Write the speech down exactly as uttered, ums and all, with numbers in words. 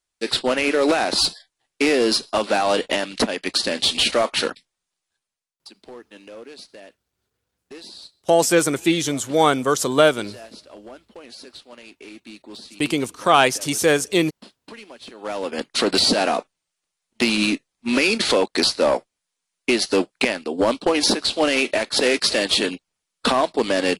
six one eight or less is a valid M-type extension structure. It's important to notice that this Paul says in Ephesians one, verse eleven, speaking of Christ, he says, in pretty much irrelevant for the setup. The main focus, though, is the again the one point six one eight X A extension complemented